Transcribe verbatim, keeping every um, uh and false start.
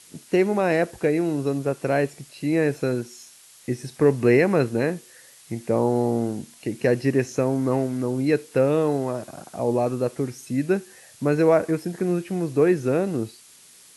teve uma época aí, uns anos atrás, que tinha essas, esses problemas, né? Então, que, que a direção não, não ia tão a- ao lado da torcida, mas eu, a- eu sinto que nos últimos dois anos